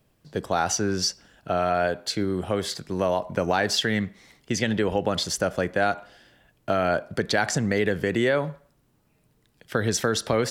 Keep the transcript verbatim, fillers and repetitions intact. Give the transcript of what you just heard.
the classes uh, to host the, the live stream. He's going to do a whole bunch of stuff like that. Uh, but Jackson made a video for his first post.